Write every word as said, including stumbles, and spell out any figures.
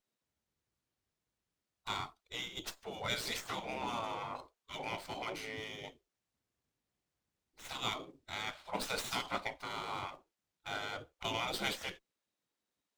Ah, e, e, tipo, existe alguma, alguma forma de, sei lá, é, processar para tentar, é, pelo menos restringir.